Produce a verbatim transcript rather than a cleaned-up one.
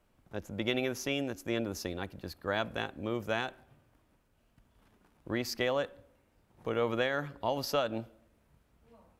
That's the beginning of the scene, that's the end of the scene. I can just grab that, move that, rescale it, put it over there. All of a sudden,